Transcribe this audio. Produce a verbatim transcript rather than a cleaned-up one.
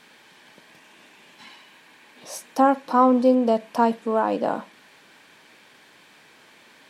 Start pounding that typewriter.